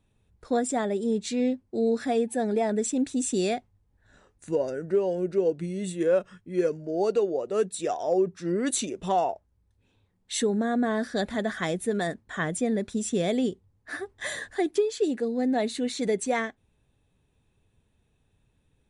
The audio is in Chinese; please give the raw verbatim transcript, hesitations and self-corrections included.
脱下了一只乌黑锃亮的新皮鞋。反正这皮鞋也磨得我的脚直起泡。鼠妈妈和她的孩子们爬进了皮鞋里，还真是一个温暖舒适的家。